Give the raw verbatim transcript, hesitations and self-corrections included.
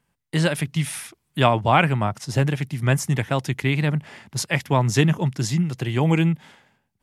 is dat effectief ja, waargemaakt? Zijn er effectief mensen die dat geld gekregen hebben? Dat is echt waanzinnig om te zien dat er jongeren